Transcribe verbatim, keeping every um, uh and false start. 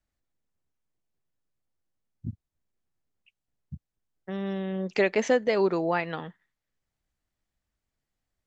Mm, creo que ese es de Uruguay, ¿no?